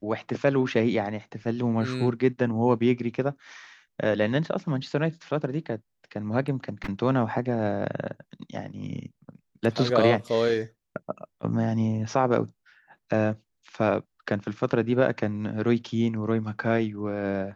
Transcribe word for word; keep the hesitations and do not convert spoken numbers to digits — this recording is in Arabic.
واحتفاله شهي يعني احتفاله مشهور امم جدا وهو بيجري كده. آه، لان انت اصلا مانشستر يونايتد في الفتره دي كانت كان مهاجم كان كانتونا وحاجه يعني لا حاجة تذكر اه يعني. قوية. ما يعني صعب قوي. آه، فكان في الفتره دي بقى كان روي كين وروي ماكاي و...